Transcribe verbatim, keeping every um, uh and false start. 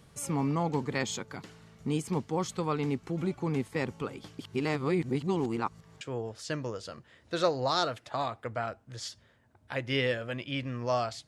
smo mnogo grešaka. Nismo poštovali ni publiku ni fair play. Symbolism. There's a lot of talk about this idea of an Eden lost